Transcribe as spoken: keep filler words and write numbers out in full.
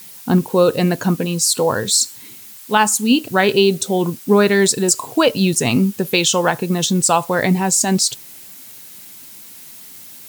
unquote, in the company's stores. Last week, Rite Aid told Reuters it has quit using the facial recognition software and has since